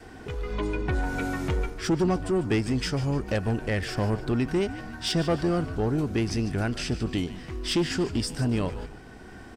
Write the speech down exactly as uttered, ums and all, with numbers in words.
শুধুমাত্র বেইজিং শহর এবং এর শহরতলিতে সেবা দেওয়ার পরেও বেইজিং গ্র্যান্ড সেতুটি শীর্ষ স্থানীয়